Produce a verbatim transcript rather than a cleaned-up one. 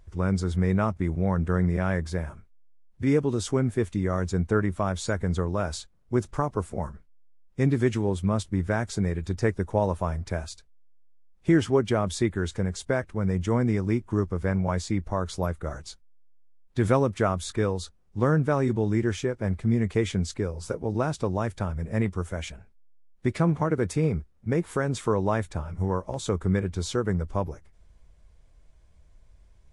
Lenses may not be worn during the eye exam. Be able to swim fifty yards in thirty-five seconds or less, with proper form. Individuals must be vaccinated to take the qualifying test. Here's what job seekers can expect when they join the elite group of N Y C Parks lifeguards. Develop job skills, learn valuable leadership and communication skills that will last a lifetime in any profession. Become part of a team, make friends for a lifetime who are also committed to serving the public.